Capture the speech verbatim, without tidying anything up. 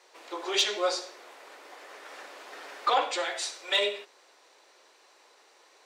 Conclusion was, contracts make